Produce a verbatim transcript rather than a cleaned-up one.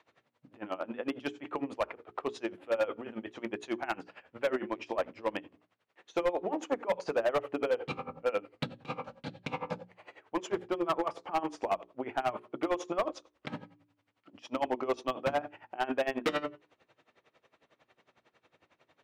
You know, and, and it just becomes like a percussive uh, rhythm between the two hands, very much like drumming. So once we've got to there, after the, uh, once we've done that last palm slap, we have a ghost note, just normal ghost note there, and then